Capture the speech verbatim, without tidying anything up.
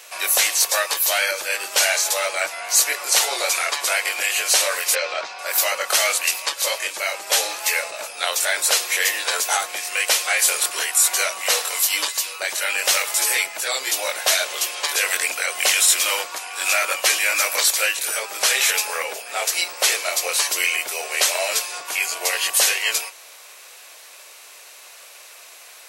Defeat, spark the fire, let it last while I spit this full of not bragging Asian storyteller. Like Father Cosby, talking about old Yeller. Now times have changed as Poppy's making license plates. Got me all confused, like turning love to hate. Tell me what happened with everything that we used to know. Did not a billion of us pledge to help the nation grow? Now peep him at what's really going on. He's worship saying